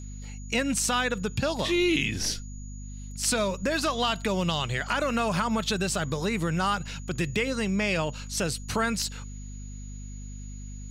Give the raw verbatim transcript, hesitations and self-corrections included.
inside of the pillow. Jeez. So there's a lot going on here. I don't know how much of this I believe or not, but the Daily Mail says Prince